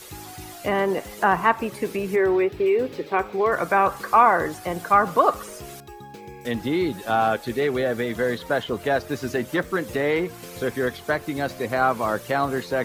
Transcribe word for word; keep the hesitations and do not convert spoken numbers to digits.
and uh, happy to be here with you to talk more about cars and car books. Indeed. Uh, today we have a very special guest. This is a different day, so if you're expecting us to have our calendar section